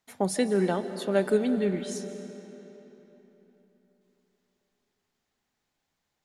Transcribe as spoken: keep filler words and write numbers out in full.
Français de l'Ain sur la commune de Lhuys.